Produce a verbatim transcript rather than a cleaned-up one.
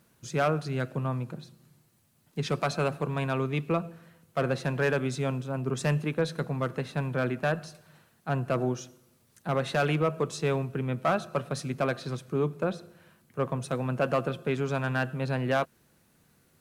socials i econòmiques. I això passa de forma ineludible per deixar enrere visions androcèntriques que converteixen realitats en tabús. Abaixar l'I V A pot ser un primer pas per facilitar l'accés als productes, però com s'ha comentat, d'altres països han anat més enllà